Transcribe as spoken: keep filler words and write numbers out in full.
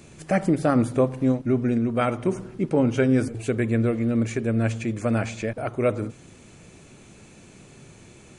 W takim samym stopniu Lublin-Lubartów i połączenie z przebiegiem drogi numer siedemnaście i dwanaście. Akurat